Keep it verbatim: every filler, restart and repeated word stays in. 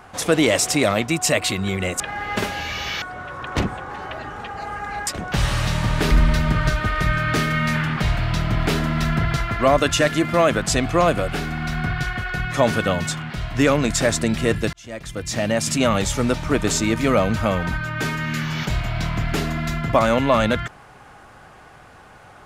for the S T I detection unit. Rather check your privates in private? Confidant, the only testing kit that checks for ten S T Is from the privacy of your own home. Buy online at